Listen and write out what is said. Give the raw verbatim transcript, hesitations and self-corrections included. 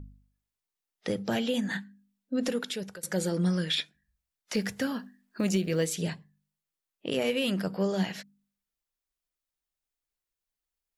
«Ты Полина», — вдруг четко сказал малыш. «Ты кто?» — удивилась я. «Я Венька Кулаев».